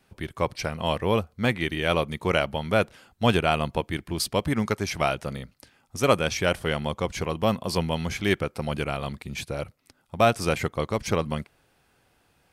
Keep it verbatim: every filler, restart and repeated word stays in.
papír kapcsán arról, megéri eladni korábban vett Magyar Állampapír Plusz papírunkat és váltani. Az eladási árfolyammal kapcsolatban azonban most lépett a Magyar Államkincstár. A változásokkal kapcsolatban